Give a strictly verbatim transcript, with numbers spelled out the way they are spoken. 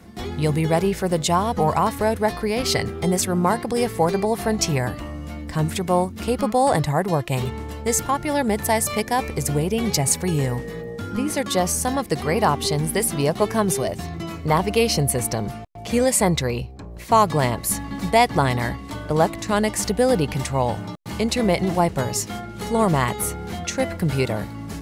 You'll be ready for the job or off-road recreation in this remarkably affordable Frontier. Comfortable, capable, and hardworking, this popular midsize pickup is waiting just for you. These are just some of the great options this vehicle comes with: navigation system, keyless entry, fog lamps, bed liner, electronic stability control, intermittent wipers, floor mats, trip computer,